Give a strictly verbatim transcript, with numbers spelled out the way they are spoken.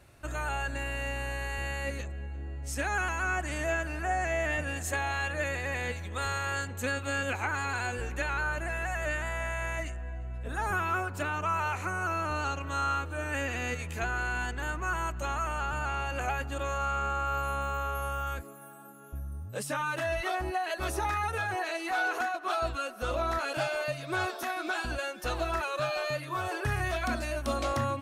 ساري الليل ساري ما انت بالحال داري لو ترى حار ما بي كان ما طال هجرك ساري الليل ساري يا حبوب الذواري